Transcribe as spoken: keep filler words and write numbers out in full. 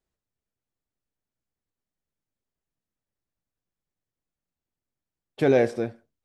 Celeste.